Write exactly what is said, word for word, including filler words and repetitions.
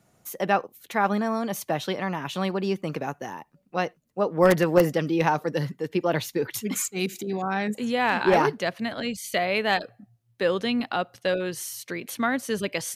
about traveling alone, especially internationally. What do you think about that? What what words of wisdom do you have for the, the people that are spooked? Safety wise? Yeah, yeah, I would definitely say that building up those street smarts is like a